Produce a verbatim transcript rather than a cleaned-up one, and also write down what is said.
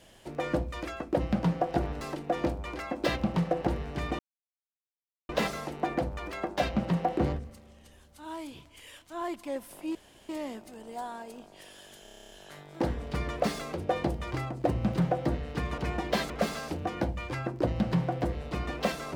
Ay, ay, qué fiebre, ay.